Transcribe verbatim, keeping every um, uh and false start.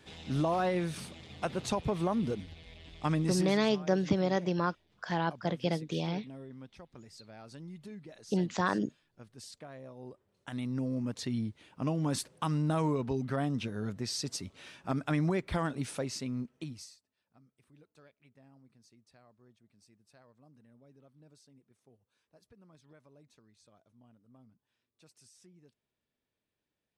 live at the top of London. I mean, this तुमने ना एकदम से मेरा दिमाग खराब करके रख दिया है. इंसान of the scale and enormity and almost unknowable grandeur of this city. Um, I mean, we're currently facing east. Um, if we look directly down, we can see Tower Bridge, we can see the Tower of London in a way that I've never seen it before. That's been the most revelatory sight of mine at the moment. Just to see the